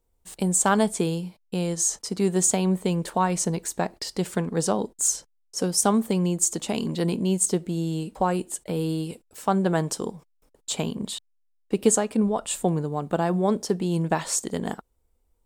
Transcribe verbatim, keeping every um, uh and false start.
Insanity is to do the same thing twice and expect different results. So something needs to change, and it needs to be quite a fundamental change. Because I can watch Formula One, but I want to be invested in it.